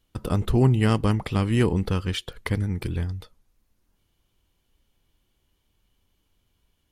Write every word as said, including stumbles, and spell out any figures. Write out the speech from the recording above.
hat Antonia beim Klavierunterricht kennengelernt.